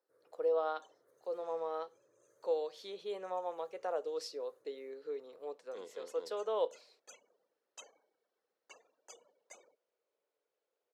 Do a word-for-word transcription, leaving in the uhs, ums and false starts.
これはこのままこう冷え冷えのまま負けたらどうしようっていう風に思ってたんですよ、うんうんうん、そうちょうど